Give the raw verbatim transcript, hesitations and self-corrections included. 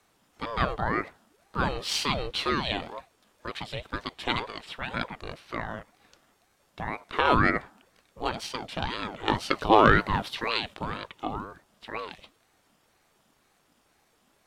Power brings sin to you, which is equal to ten to the three to the third. Dark power, once in time, has a core of three point zero three.